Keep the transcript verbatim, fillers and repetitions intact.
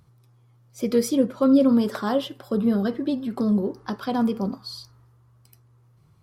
C'est aussi le premier long métrage produit en République du Congo après l'indépendance.